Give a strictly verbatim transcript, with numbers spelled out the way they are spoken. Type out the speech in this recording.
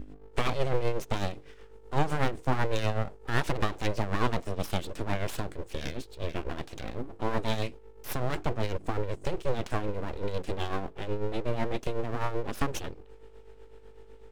that either means that I over-inform you often about things around the decision to where you're so confused, you don't know what to do, or they selectively inform you, thinking they're telling you what you need to know, and maybe they're making the wrong assumption.